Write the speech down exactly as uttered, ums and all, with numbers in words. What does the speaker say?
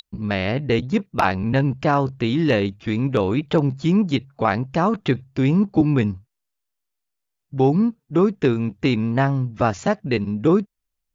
mẽ để giúp bạn nâng cao tỷ lệ chuyển đổi trong chiến dịch quảng cáo trực tuyến của mình. bốn. Đối tượng tiềm năng và xác định đối